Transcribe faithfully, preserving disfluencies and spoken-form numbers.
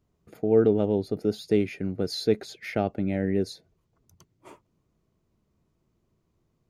Four levels of the station with six shopping areas.